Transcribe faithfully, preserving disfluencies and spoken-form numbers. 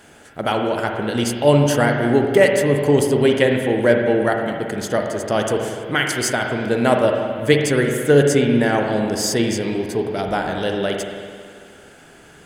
about what happened, at least on track. We will get to, of course, the weekend for Red Bull wrapping up the Constructors' title. Max Verstappen with another victory, thirteen now on the season. We'll talk about that a little later.